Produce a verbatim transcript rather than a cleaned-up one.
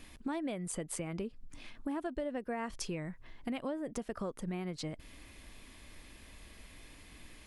"I'm in," said Sandy. "We have a bit of a graft here, and it wasn't difficult to manage it."